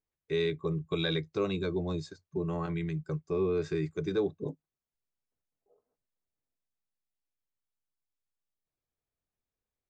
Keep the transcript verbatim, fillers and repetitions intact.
eh, con, con la electrónica, como dices tú, ¿no? A mí me encantó ese disco. ¿A ti te gustó?